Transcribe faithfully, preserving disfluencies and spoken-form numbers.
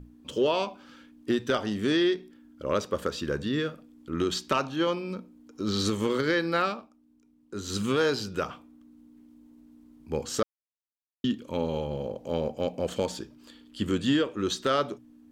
trois est arrivé, alors là c'est pas facile à dire, le Stadion Crvena Zvezda. Bon, ça en, en, en, en français, qui veut dire le stade